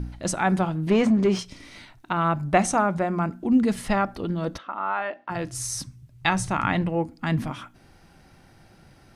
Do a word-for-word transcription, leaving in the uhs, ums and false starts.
Es ist einfach wesentlich äh, besser, wenn man ungefärbt und neutral als erster Eindruck einfach